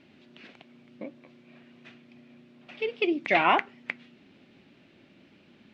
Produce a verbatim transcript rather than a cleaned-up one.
Kitty, kitty, drop.